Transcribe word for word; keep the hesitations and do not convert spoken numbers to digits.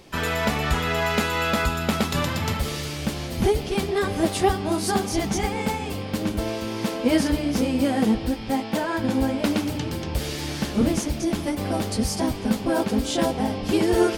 Thinking of the troubles of today isn't easier to put that gun away. Or is it difficult to stop the world and show that you